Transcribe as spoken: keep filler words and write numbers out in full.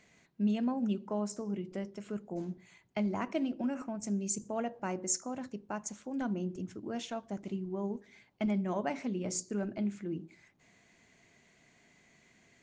Memel Newcastle roete te voorkom. 'n Lek in die ondergrondse munisipale pyp beskadig die pad se fondament en veroorsaak dat riool in 'n nabygeleë stroom invloei.